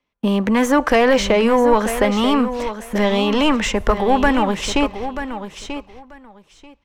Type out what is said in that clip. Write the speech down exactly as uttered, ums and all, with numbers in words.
בני זוג כאלה שהיו הרסניים ורעילים, שפגעו בנו רגשית.